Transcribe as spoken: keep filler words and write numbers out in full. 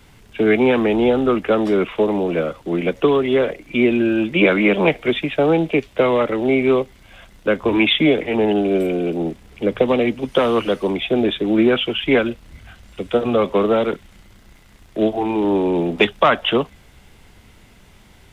se venía meneando el cambio de fórmula jubilatoria, y el día viernes precisamente estaba reunido la comisión en, el, en la Cámara de Diputados, la Comisión de Seguridad Social, tratando de acordar un despacho